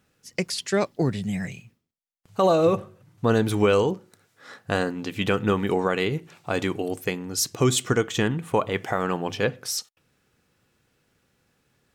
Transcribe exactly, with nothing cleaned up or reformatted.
It's extraordinary. Hello, my name's Will, and if you don't know me already, I do all things post-production for A Paranormal Chicks.